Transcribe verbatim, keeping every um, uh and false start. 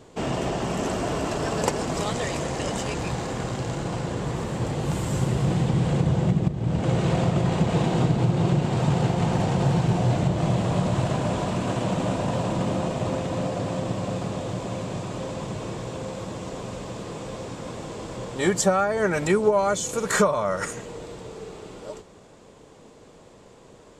New tire and a new wash for the car.